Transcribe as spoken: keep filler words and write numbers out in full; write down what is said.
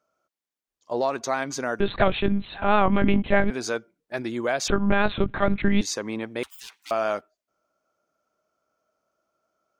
A lot of times in our discussions, um, I mean, Canada and the U S are massive countries. I mean, it makes uh,